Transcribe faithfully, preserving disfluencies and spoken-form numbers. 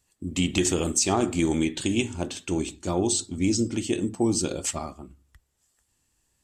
Die Differentialgeometrie hat durch Gauß wesentliche Impulse erfahren.